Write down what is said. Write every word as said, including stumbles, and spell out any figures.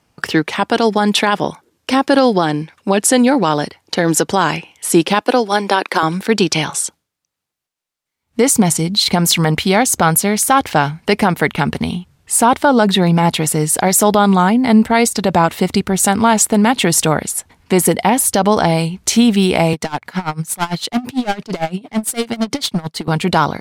through Capital One Travel. Capital One, what's in your wallet? Terms apply. See Capital One dot com for details. This message comes from N P R sponsor Saatva, the comfort company. Saatva luxury mattresses are sold online and priced at about fifty percent less than mattress stores. Visit S A A T V A dot com slash N P R today and save an additional two hundred dollars.